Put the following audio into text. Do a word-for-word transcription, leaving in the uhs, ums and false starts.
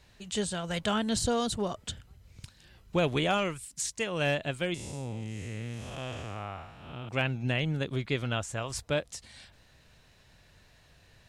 Are they dinosaurs? What? Well, we are still a, a very uh, grand name that we've given ourselves, but